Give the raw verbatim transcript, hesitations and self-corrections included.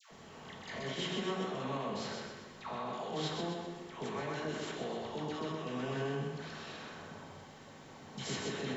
Additional amounts are also provided for total permanent disability